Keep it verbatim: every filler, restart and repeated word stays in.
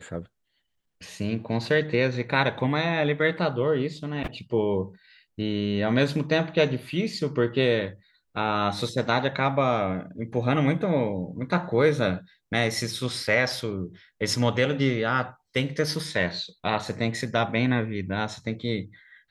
sabe? Sim, com certeza. E, cara, como é libertador isso, né? Tipo, e ao mesmo tempo que é difícil, porque a sociedade acaba empurrando muito, muita coisa, né? Esse sucesso, esse modelo de, ah, tem que ter sucesso, ah, você tem que se dar bem na vida, ah, você tem que